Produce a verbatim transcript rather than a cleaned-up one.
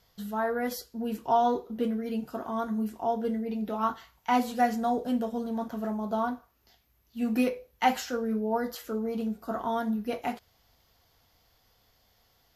virus. We've all been reading Quran, we've all been reading dua. As you guys know, in the holy month of Ramadan, you get extra rewards for reading Quran. You get extra